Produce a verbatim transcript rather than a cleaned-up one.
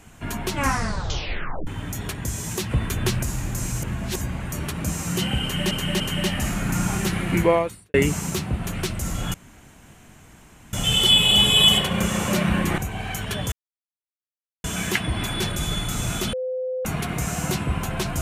बहुत सही।